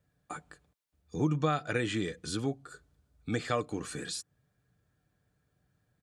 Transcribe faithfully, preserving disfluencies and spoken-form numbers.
Hudba, režie, zvuk Michal Kurfiřt.